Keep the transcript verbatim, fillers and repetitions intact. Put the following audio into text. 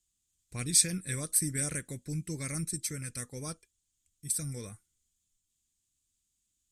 Parisen ebatzi beharreko puntu garrantzitsuenetako bat izango da.